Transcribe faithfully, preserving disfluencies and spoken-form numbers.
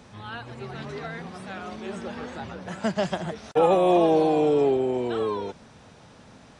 A lot when he's on tour, so this is the first time I've been. Oh.